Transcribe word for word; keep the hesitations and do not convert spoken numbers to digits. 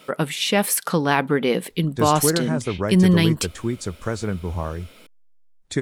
of Chefs Collaborative in Does Boston Twitter has the right in to the delete the tweets of President Buhari? two.